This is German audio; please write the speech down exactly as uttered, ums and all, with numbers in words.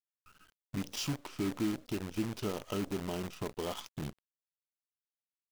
wie Zugvögel den Winter allgemein verbrachten.